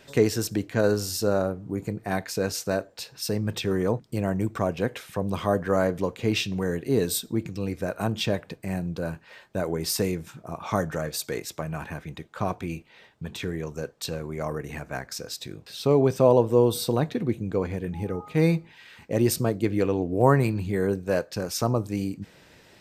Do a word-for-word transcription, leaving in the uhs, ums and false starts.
cases because uh, we can access that same material in our new project from the hard drive location where it is. We can leave that unchecked and uh, that way save uh, hard drive space by not having to copy material that uh, we already have access to. So with all of those selected, we can go ahead and hit OK. Edius might give you a little warning here that uh, some of the